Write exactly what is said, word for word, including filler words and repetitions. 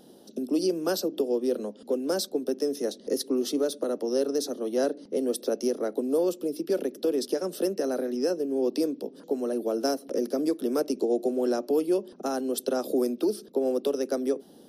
Incluye más autogobierno, con más competencias exclusivas para poder desarrollar en nuestra tierra, con nuevos principios rectores que hagan frente a la realidad del nuevo tiempo, como la igualdad, el cambio climático o como el apoyo a nuestra juventud como motor de cambio.